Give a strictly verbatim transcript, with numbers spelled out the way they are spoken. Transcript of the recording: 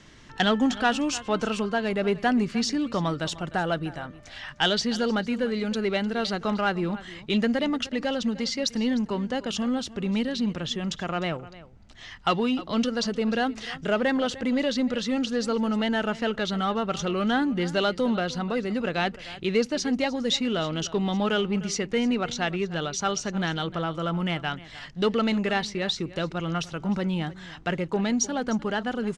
En alguns casos pot resultar gairebé tan difícil com el despertar a la vida. A les sis del matí de dilluns a divendres a Com Ràdio intentarem explicar les notícies tenint en compte que són les primeres impressions que rebeu. Avui, onze de setembre, rebrem les primeres impressions des del monument a Rafael Casanova a Barcelona, des de la tomba a Sant Boi de Llobregat i des de Santiago de Xile, on es commemora el vint-i-setè aniversari de la Sal Sagnant al Palau de la Moneda. Doblement gràcies, si opteu per la nostra companyia, perquè comença la temporada radiofònica